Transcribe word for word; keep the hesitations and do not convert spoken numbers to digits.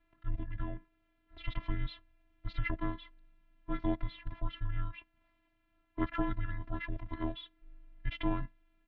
And let me know. It's just a phase. This too shall pass. I thought this for the first few years. I've tried leaving the threshold of the house. Each time,